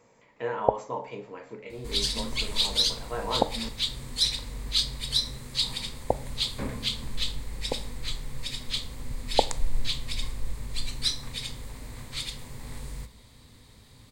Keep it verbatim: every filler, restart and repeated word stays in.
And I was not paying for my food anyway, so I was going to order whatever I want.